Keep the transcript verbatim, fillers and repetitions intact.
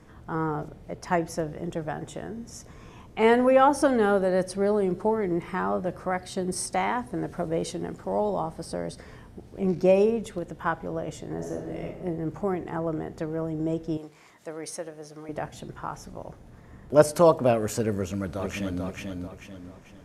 uh, types of interventions. And we also know that it's really important how the corrections staff and the probation and parole officers engage with the population as a, an important element to really making the recidivism reduction possible. Let's talk about recidivism reduction. reduction, reduction, reduction.